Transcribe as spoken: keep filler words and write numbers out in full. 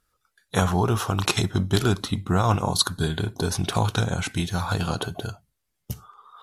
Er wurde von Capability Brown ausgebildet, dessen Tochter er später heiratete.